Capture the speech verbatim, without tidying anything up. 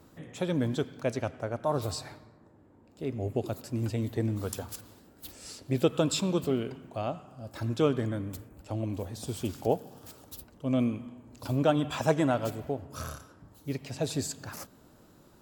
최종 면접까지 갔다가 떨어졌어요. 게임 오버 같은 인생이 되는 거죠. 믿었던 친구들과 단절되는 경험도 했을 수 있고, 또는 건강이 바닥이 나가지고 하, 이렇게 살 수 있을까?